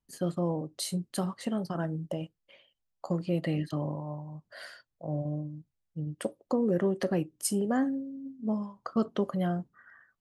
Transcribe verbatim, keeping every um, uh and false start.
있어서 진짜 확실한 사람인데 거기에 대해서 어, 음, 조금 외로울 때가 있지만 뭐 그것도 그냥